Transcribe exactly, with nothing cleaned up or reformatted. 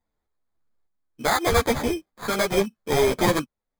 No, no, no, que sí, suena bien. Eh, quiero